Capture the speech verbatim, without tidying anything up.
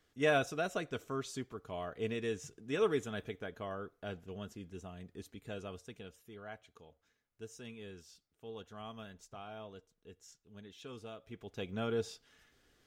Yeah, so that's like the first supercar, and it is the other reason I picked that car, uh, the ones he designed, is because I was thinking of theatrical. This thing is full of drama and style. It's it's when it shows up, people take notice.